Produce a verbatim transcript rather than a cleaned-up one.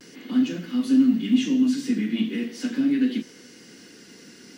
Ancak havzanın geniş olması sebebiyle Sakarya'daki